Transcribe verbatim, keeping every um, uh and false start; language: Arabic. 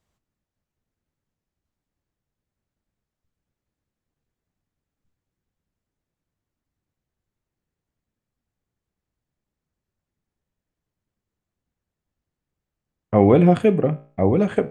أولها خبرة، أولها خبرة.